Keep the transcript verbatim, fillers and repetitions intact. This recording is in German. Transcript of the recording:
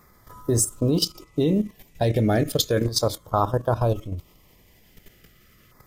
ist nicht in allgemeinverständlicher Sprache gehalten.